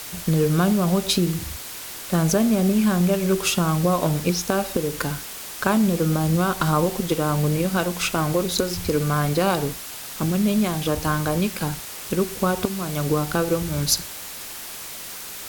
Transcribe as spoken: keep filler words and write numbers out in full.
nirimanywaho ki? Tanzania n'ihanga ririkushangwa omu East Africa kandi nirimanywa ahabw'okugira ngu niyo harikushangwa orushozi Kilimanjaro hamwe n'enyanja Tanganyika erikukwata omwanya gwa kabiri omu nsi.